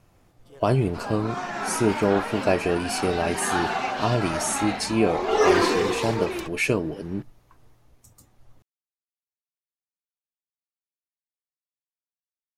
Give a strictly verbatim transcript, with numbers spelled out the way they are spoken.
环陨坑四周覆盖着一些来自阿里斯基尔环形山的辐射纹。